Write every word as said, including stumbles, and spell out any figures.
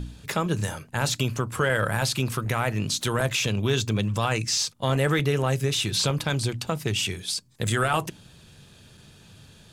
Come to them, asking for prayer, asking for guidance, direction, wisdom, advice on everyday life issues. Sometimes they're tough issues. If you're out there